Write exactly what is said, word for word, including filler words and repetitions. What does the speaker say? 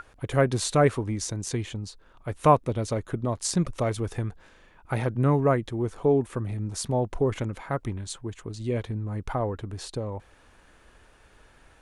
I tried to stifle these sensations. I thought that as I could not sympathize with him, I had no right to withhold from him the small portion of happiness which was yet in my power to bestow.